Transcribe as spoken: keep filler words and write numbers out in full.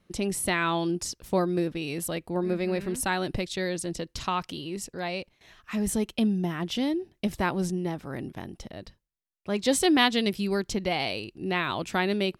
sound for movies. Like we're moving mm-hmm. away from silent pictures into talkies, right? I was like, imagine if that was never invented. Like just imagine if you were today now trying to make